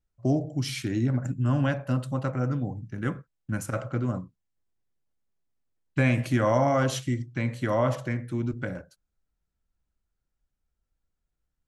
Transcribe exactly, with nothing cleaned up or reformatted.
pouco cheia, mas não é tanto quanto a Praia do Morro, entendeu? Nessa época do ano. Tem quiosque, tem quiosque, tem tudo perto.